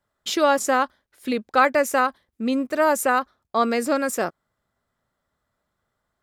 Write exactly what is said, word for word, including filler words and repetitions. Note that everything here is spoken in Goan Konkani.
मिशो आसा, फ्लिपकार्ट आसा, मिंत्रा आसा, अमेझॉन आसा.